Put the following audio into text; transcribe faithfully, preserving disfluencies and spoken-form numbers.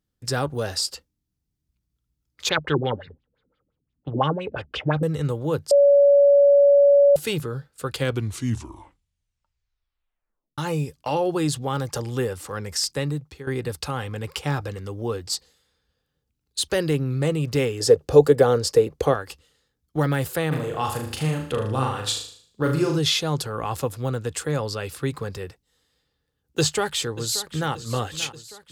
It's out west. Chapter one. Why a cabin in the woods? Fever for cabin fever. I always wanted to live for an extended period of time in a cabin in the woods, spending many days at Pokagon State Park, where my family often camped or lodged, revealed a shelter off of one of the trails I frequented. The structure was not much.